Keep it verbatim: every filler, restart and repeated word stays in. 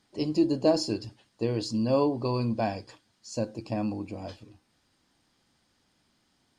"Into the desert there is no going back," said the camel-driver.